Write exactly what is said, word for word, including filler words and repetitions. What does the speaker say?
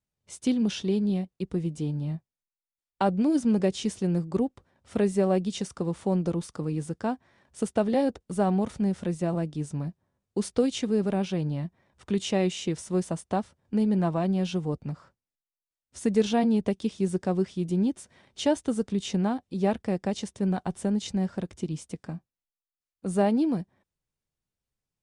Стиль мышления и поведения. Одну из многочисленных групп фразеологического фонда русского языка составляют зооморфные фразеологизмы, устойчивые выражения, включающие в свой состав наименования животных. В содержании таких языковых единиц часто заключена яркая качественно-оценочная характеристика. Зоонимы